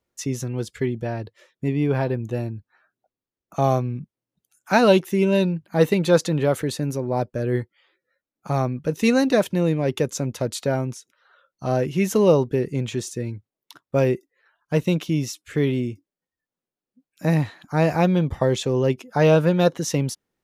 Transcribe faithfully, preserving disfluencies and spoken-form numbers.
season was pretty bad. Maybe you had him then. Um, I like Thielen. I think Justin Jefferson's a lot better. Um, but Thielen definitely might get some touchdowns. Uh, he's a little bit interesting, but I think he's pretty. Eh, I I'm impartial. Like I have him at the same